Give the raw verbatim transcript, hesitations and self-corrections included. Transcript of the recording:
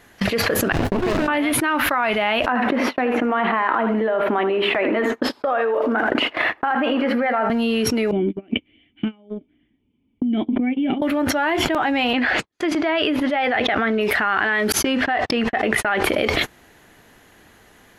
I've just put some guys, it's now Friday. I've just straightened my hair. I love my new straighteners so much. I think you just realise when you use new ones, like, how not great your old ones were. Do you know what I mean? So today is the day that I get my new car, and I'm super duper excited.